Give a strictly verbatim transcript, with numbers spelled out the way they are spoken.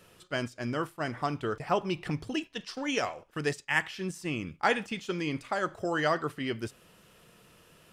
Spence and their friend Hunter to help me complete the trio for this action scene. I had to teach them the entire choreography of this